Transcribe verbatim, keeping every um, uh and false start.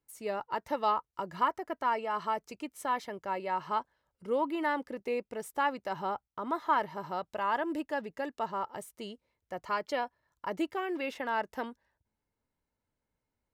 स्य अथवा अघातकतायाः चिकित्साशङ्कायाः रोगिणां कृते प्रस्तावितः अमहार्हः प्रारम्भिकविकल्पः अस्ति, तथा च अधिकान्वेषणार्थं